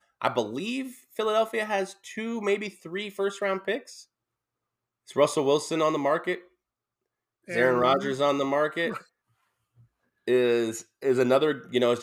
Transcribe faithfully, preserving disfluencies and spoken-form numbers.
I believe Philadelphia has two, maybe three first-round picks. Is Russell Wilson on the market? Is Aaron Rodgers on the market? Is is another, you know,